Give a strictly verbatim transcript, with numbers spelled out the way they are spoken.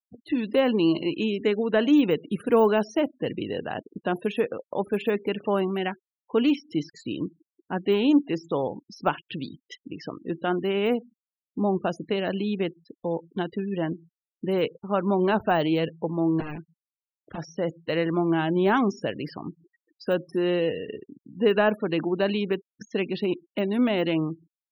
tudelning i det goda livet ifrågasätter vi det där. Utan försö- och försöker få en mer holistisk syn. Att det är inte så svartvitt. Liksom, utan det är mångfacetterat, livet och naturen. Det har många färger och många facetter eller många nyanser. Liksom. Så att, eh, det är därför det goda livet sträcker sig ännu mer än